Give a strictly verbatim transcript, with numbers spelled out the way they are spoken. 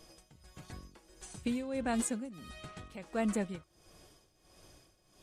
비오의 방송은 객관적인